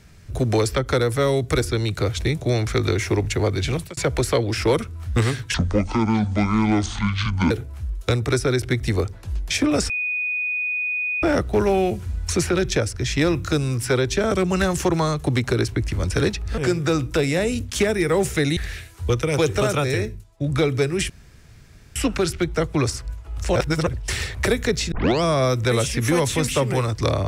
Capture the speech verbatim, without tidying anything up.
cubul ăsta care avea o presă mică, știi? Cu un fel de șurub, ceva de genul ăsta, se apăsa ușor uh-huh. și după care îl băgai la frigider în presa respectivă. Și îl lăsa acolo să se răcească. Și el, când se răcea, rămânea în forma cubică respectivă, înțelegi? Aia. Când îl tăiai, chiar erau felii pătrate, pătrate, pătrate. cu gălbenuși, super spectaculos. Foarte. Cred că cineva de la Sibiu a fost abonat la